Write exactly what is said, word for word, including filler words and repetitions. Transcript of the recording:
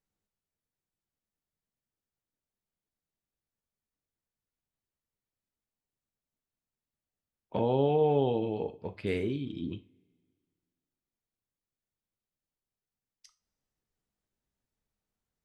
Oh, ok.